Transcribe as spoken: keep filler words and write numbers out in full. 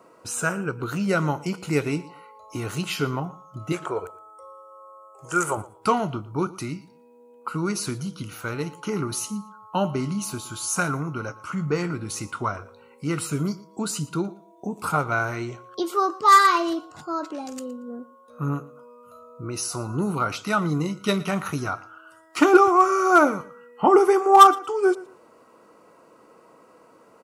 salle brillamment éclairée et richement décorée. Devant tant de beauté, Chloé se dit qu'il fallait qu'elle aussi embellisse ce salon de la plus belle de ses toiles, et elle se mit aussitôt au travail. Il faut pas aller prendre la maison. Hum. Mais son ouvrage terminé, quelqu'un cria « Quelle horreur! Enlevez-moi tout de